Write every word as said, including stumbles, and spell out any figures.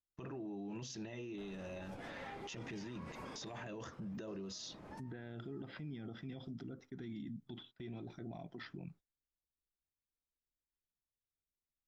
ونص النهائي تشامبيونز ليج. صلاح هياخد الدوري بس. ده غير رافينيا رافينيا واخد دلوقتي كده بطولتين ولا حاجه مع برشلونه.